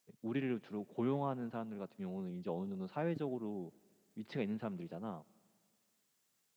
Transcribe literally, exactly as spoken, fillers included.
우리를 주로 고용하는 사람들 같은 경우는 이제 어느 정도 사회적으로 위치가 있는 사람들이잖아.